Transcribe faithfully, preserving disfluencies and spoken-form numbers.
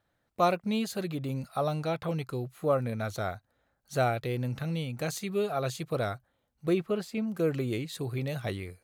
पार्कनि सोरगिदिं आलांगा थावनिखौ फुवारनो नाजा जाहाते नोंथांनि गासिबो आलासिफोरा बैफोर सिम गोरलैयै सौहैनो हायो।